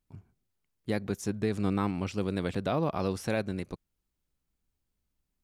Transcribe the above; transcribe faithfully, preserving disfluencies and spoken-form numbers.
як би це дивно нам, можливо, не виглядало, але усереднений